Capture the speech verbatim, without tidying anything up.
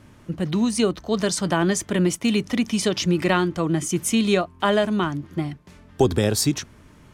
Lampeduzi, odkoder so danes premestili tri tisoč migrantov na Sicilijo, alarmantne. Podbersič